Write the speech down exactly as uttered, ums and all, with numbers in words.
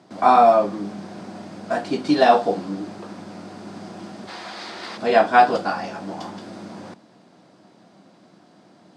อาทิตย์ที่แล้วผมพยายามฆ่าตัวตายครับหมอ